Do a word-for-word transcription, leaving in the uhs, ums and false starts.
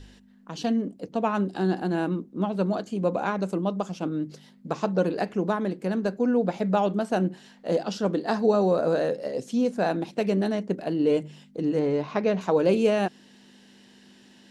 عشان طبعا انا انا معظم وقتي ببقى قاعده في المطبخ عشان بحضر الاكل وبعمل الكلام ده كله، وبحب اقعد مثلا آه، اشرب القهوه و- آه، فيه، فمحتاجه ان انا تبقى ال- الحاجه اللي حواليا